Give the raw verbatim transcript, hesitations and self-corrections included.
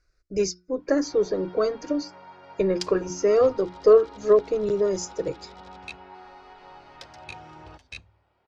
Disputa sus encuentros en el Coliseo Doctor Roque Nido Estrella.